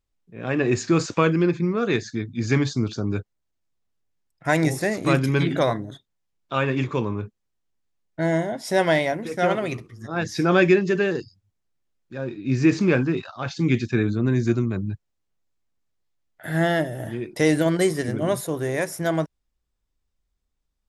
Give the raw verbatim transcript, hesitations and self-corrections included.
E, aynen eski o Spider-Man'in filmi var ya eski. İzlemişsindir sen de. O Hangisi? İlk, ilk Spider-Man'in olanlar. aynen ilk olanı. Hı, sinemaya gelmiş. Tekrar Sinemada mı gidip aynen, izlediniz? sinemaya gelince de ya izleyesim geldi. Açtım gece televizyondan izledim ben de. He, Yani televizyonda izledin. O filmi. nasıl oluyor ya? Sinemada